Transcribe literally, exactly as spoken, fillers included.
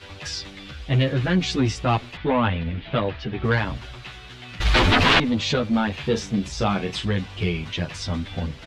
and it eventually stopped flying and fell to the ground. I even shoved my fist inside its rib cage at some point.